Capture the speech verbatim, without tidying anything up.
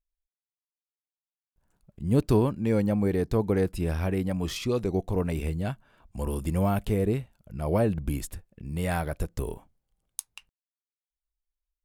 Nyũtũ nĩyo nyamũ ĩrĩa ĩtongoretie harĩ nyamũ ciothe gũkorwo na ihenya, mũrũthi nĩ wa kerĩ na wildebeest nĩ ya gatatũ.